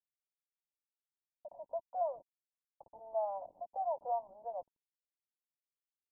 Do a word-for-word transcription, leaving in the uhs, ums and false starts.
조금 뭔가 실제로 그런 문제는 없